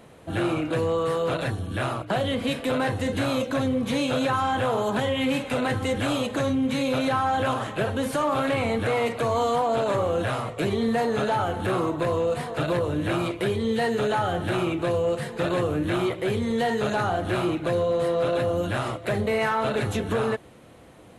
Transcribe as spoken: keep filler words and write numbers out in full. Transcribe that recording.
हर हिकमत दी कुंजी यारो, हर हिकमत दी कुंजी यारो, रब सोने दे कोल इल्लल्लाह तू बो बोली, इल्लल्लाह दी बो बोली, इल्लल्लाह दी बो कंडियां विच